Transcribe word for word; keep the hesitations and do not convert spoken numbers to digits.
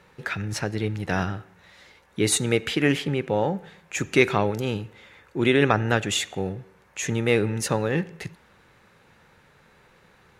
감사드립니다. 예수님의 피를 힘입어 주께 가오니 우리를 만나주시고 주님의 음성을 듣